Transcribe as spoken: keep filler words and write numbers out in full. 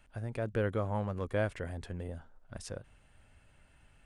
I think I'd better go home and look after Antonia, I said.